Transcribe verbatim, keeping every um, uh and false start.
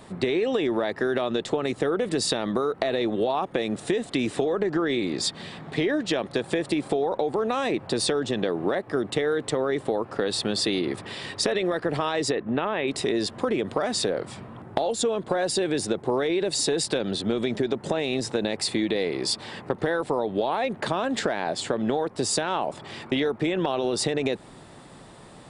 Daily record on the twenty-third of December at a whopping fifty-four degrees. Pierre jumped to fifty-four overnight to surge into record territory for Christmas Eve. Setting record highs at night is pretty impressive. Also impressive is the parade of systems moving through the plains the next few days. Prepare for a wide contrast from north to south. The European model is hinting at